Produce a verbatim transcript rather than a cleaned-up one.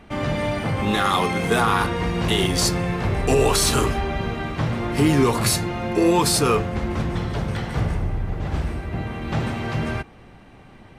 Now that is awesome. He looks awesome.